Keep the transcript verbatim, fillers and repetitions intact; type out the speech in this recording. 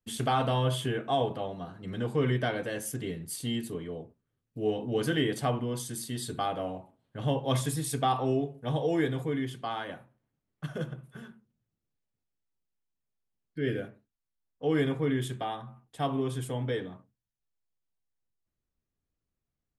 十八刀是澳刀嘛？你们的汇率大概在四点七左右，我我这里也差不多十七十八刀，然后哦十七十八欧，然后欧元的汇率是八呀。对的，欧元的汇率是八，差不多是双倍嘛。